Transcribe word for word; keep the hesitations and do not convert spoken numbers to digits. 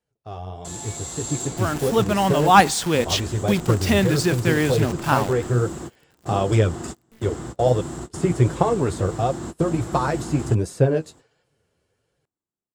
Um, We're flipping on the light switch. We pretend as if there is no power. Uh, we have, you know, all the seats in Congress are up, thirty-five seats in the Senate.